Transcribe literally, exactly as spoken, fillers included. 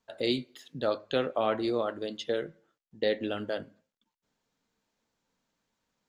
The eighth Doctor audio adventure, Dead London.